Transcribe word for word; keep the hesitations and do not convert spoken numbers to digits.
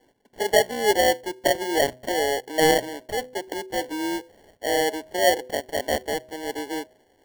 Sudah dire tuttavia che la, in questo tipo di eh, ricerca che ha dato